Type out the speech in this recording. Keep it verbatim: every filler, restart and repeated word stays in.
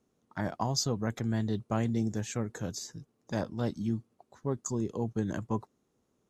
I also recommended binding the shortcuts that let you quickly open a book.